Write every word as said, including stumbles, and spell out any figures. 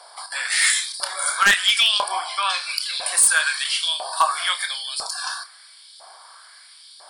원래 이거 하고 이거 하고 이렇게 했어야 되는데 이거 하고 바로 이렇게 넘어가서